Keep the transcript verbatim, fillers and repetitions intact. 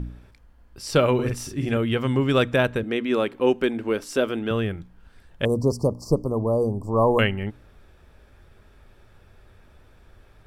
So it's, you know, you have a movie like that that maybe like opened with seven million. And it just kept chipping away and growing.